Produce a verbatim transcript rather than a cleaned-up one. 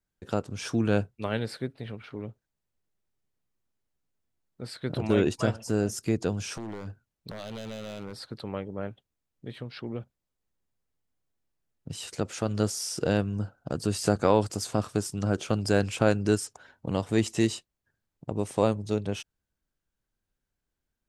gerade um Schule. Nein, es geht nicht um Schule. Es geht um Also ich allgemein. dachte, es geht um Schule. Nein, nein, nein, nein, es geht um allgemein. Nicht um Schule. Ich glaube schon, dass, ähm, also ich sag auch, dass Fachwissen halt schon sehr entscheidend ist und auch wichtig, aber vor allem so in der